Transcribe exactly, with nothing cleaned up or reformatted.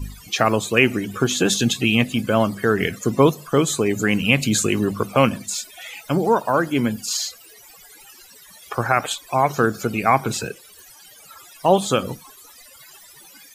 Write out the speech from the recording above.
Chattel slavery persists into the antebellum period for both pro-slavery and anti-slavery proponents. And what were arguments perhaps offered for the opposite? Also,